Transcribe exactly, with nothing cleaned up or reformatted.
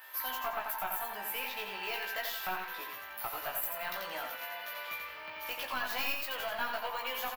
Ações com a participação dos ex-guerrilheiros das Farc. A votação é amanhã. Fique com a gente, o Jornal da Globo News já